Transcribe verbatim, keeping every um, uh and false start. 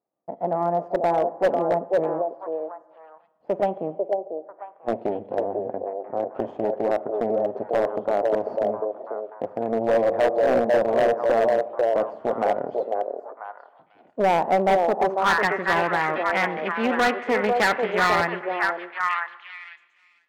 and honest about what you went through. So thank you. Thank you, Dawn. I appreciate the opportunity to talk about this, and if in any way it helps anybody else, that's what matters. Yeah, and that's what this podcast is all about. And if you'd like to reach out to John,